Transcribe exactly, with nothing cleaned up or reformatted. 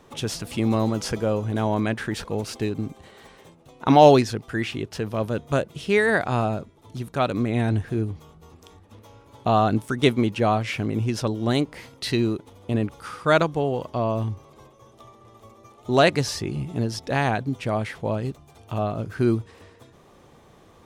just a few moments ago, an elementary school student. I'm always appreciative of it, but here uh, you've got a man who, uh, and forgive me, Josh, I mean, he's a link to an incredible uh, legacy in his dad, Josh White, uh, who